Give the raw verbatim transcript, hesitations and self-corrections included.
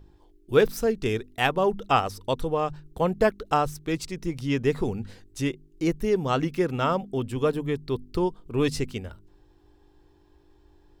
ওয়েবসাইটের 'about us' অথবা 'contact us' পেজটিতে গিয়ে দেখুন যে, এতে মালিকের নাম ও যোগাযোগের তথ্য রয়েছে কিনা।